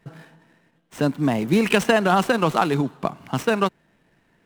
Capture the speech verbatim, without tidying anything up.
sänt mig. Vilka sänder? Han sänder oss allihopa. Han sänder oss